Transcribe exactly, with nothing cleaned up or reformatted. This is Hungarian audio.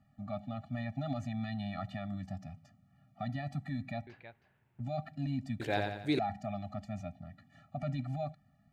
gatnak, melyet nem az én mennyei atyám ültetett. Hagyjátok őket, őket. Vak létükre világtalanokat vezetnek. Ha pedig vak